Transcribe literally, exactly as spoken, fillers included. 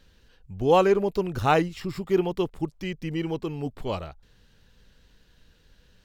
বোয়ালের মতন ঘাই, শুশুকের মত ফুর্তি, তিমির মতন মুখফোয়ারা।